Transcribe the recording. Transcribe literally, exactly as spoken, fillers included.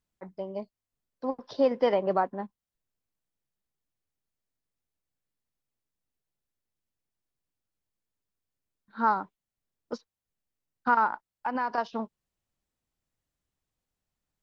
काट देंगे तो वो खेलते रहेंगे बाद में। हाँ उस हाँ, अनाथ आश्रम।